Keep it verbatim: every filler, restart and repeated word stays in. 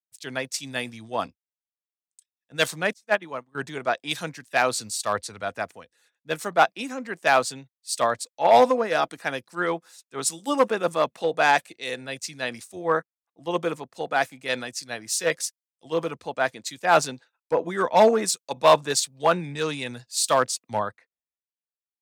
after nineteen ninety-one. And then from nineteen ninety-one, we were doing about eight hundred thousand starts at about that point. Then from about eight hundred thousand starts all the way up, it kind of grew. There was a little bit of a pullback in nineteen ninety-four, a little bit of a pullback again in nineteen ninety-six, a little bit of pullback in two thousand, but we were always above this one million starts mark